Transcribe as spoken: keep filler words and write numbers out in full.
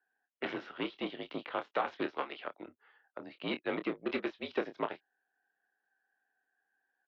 Es ist richtig, richtig krass, dass wir es noch nicht hatten. Also, ich gehe damit ihr damit ihr wisst, wie ich das jetzt mache.